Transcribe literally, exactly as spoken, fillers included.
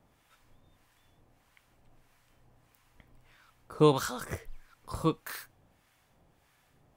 Cook. Cook.